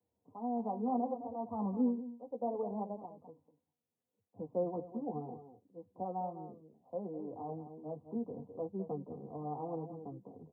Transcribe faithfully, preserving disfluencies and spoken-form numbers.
My man's like, you don't ever spend no time with me. What's a better way to have that conversation? To say what you want. Just tell them, hey, I, let's do this. Let's do something. Or I want to do something.